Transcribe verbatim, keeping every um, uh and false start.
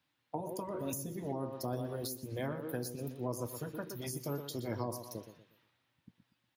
Author and Civil War diarist Mary Chesnut was a frequent visitor to the hospital.